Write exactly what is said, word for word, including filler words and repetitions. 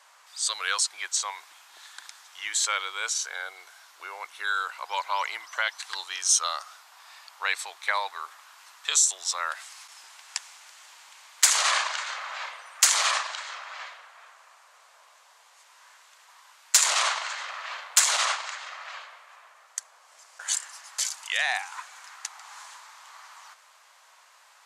somebody else can get some use out of this, and we won't hear about how impractical these uh, rifle caliber pistols are. Yeah.